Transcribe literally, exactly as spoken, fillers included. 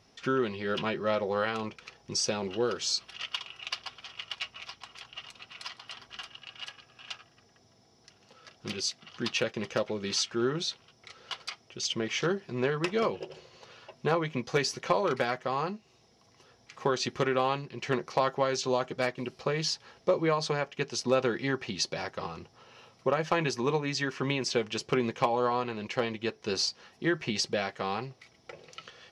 screw in here, it might rattle around and sound worse. I'm just rechecking a couple of these screws just to make sure, and there we go. Now we can place the collar back on. Of course, you put it on and turn it clockwise to lock it back into place, but we also have to get this leather earpiece back on. What I find is a little easier for me, instead of just putting the collar on and then trying to get this earpiece back on,